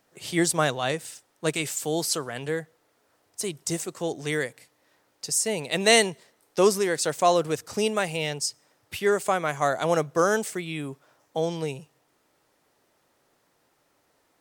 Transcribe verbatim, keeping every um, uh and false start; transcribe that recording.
here's my life, like a full surrender. It's a difficult lyric to sing. And then those lyrics are followed with clean my hands, purify my heart. I want to burn for you only.